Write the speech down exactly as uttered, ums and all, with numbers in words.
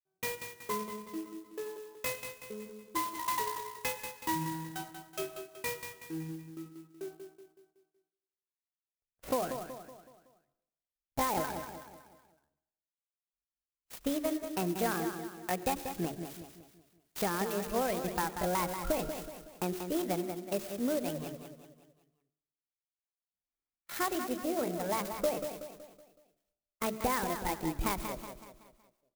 Four. Dialogue. Stephen and John are deskmates. John is worried about the last quiz, and Stephen is smoothing him. How did you do in the last quiz? I doubt if I can pass it.